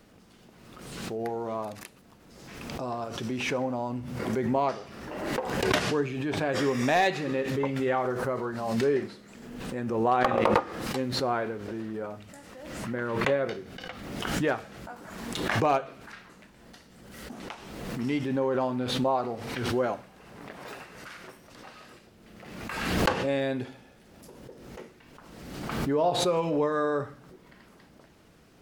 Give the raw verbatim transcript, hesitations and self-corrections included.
for uh, uh, to be shown on the big model. Whereas you just had to imagine it being the outer covering on these and the lining inside of the uh, marrow cavity. Yeah, but you need to know it on this model as well. And you also were